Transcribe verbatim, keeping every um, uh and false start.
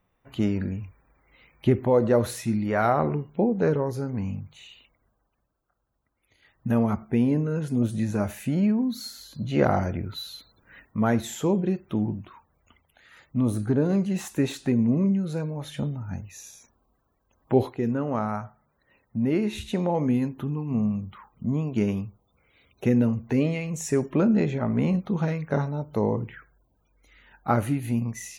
aquele que pode auxiliá-lo poderosamente, não apenas nos desafios diários, mas, sobretudo, nos grandes testemunhos emocionais, porque não há, neste momento no mundo, ninguém que não tenha em seu planejamento reencarnatório a vivência